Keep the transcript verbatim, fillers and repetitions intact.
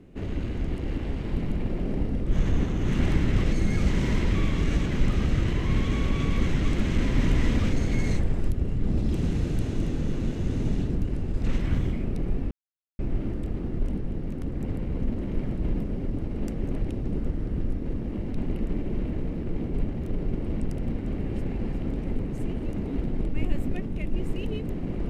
My husband, can we see him?